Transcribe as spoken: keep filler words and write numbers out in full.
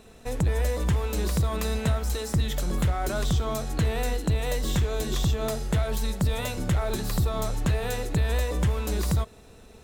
Улисон и нам все слишком хорошо. Лей-лей, еще, еще. Каждый день колесо. Лей-лей, улисон.